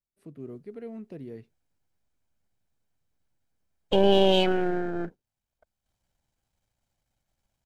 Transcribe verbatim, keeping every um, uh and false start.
Futuro, ¿qué preguntaríais? Em,